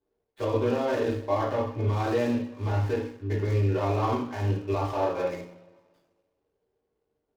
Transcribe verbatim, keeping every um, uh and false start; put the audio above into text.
Chaudhara is part of Himalayan massif between Ralam and Lasar Valley.